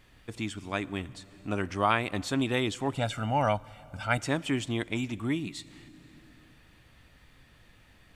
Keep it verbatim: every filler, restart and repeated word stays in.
fifties with light winds. Another dry and sunny day is forecast for tomorrow with high temperatures near eighty degrees.